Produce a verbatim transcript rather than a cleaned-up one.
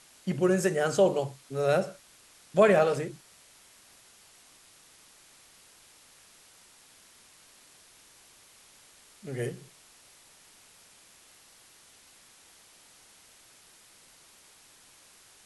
y por enseñanza o no, ¿verdad? ¿Vos harías algo así? Ok.